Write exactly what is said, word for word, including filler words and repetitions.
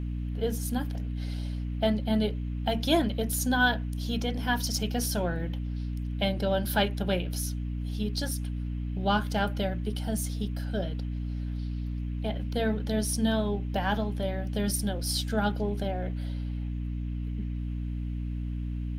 is nothing. And and it again, it's not, he didn't have to take a sword and go and fight the waves. He just walked out there because he could. There, there's no battle there. There's no struggle there.